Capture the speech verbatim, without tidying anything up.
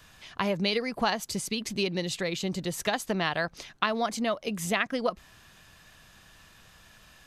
I have made a request to speak to the administration to discuss the matter. I want to know exactly what